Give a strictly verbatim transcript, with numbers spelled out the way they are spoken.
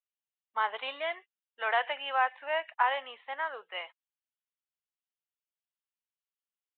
Madrilen, lorategi batzuek haren izena dute.